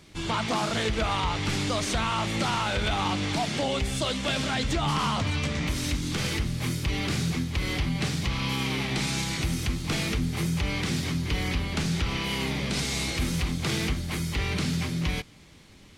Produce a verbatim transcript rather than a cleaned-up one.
Мотор ревет, душа встает, а путь судьбы пройдет.